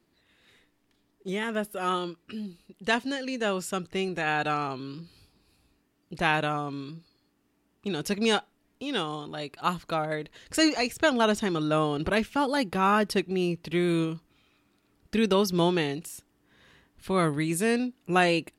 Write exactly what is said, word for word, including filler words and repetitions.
Yeah, that's um definitely that was something that um that um you know took me a you know like off guard because I, I spent a lot of time alone, but I felt like God took me through through those moments for a reason. Like